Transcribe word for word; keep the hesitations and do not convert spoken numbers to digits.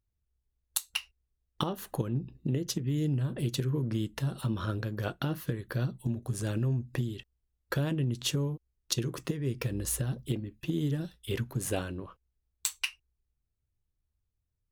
AFCON n'ekibiina ekirikugiita amahanga ga Africa omu kuzaana omupiira kandi nikyo kirikutebeekanisa emipiira erikuzaanwa.